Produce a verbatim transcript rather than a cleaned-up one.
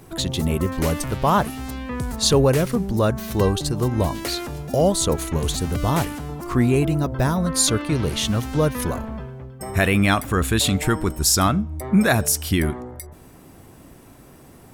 oxygenated blood to the body. So whatever blood flows to the lungs also flows to the body, creating a balanced circulation of blood flow. Heading out for a fishing trip with the sun? That's cute.